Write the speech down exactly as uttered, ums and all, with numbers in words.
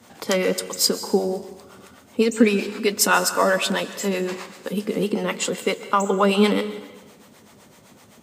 I tell you, that's what's so cool. He's a pretty good-sized garter snake too, but he could, he can actually fit all the way in it.